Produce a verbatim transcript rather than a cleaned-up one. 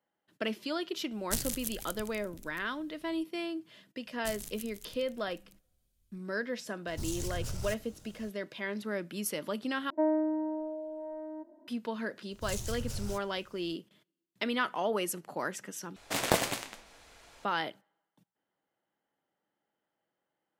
But I feel like it should more so be the other way around, if anything, because if your kid, like, murders somebody, like, what if it's because their parents were abusive? Like, you know how people hurt people? I feel like it's more likely, I mean, not always, of course, because some, but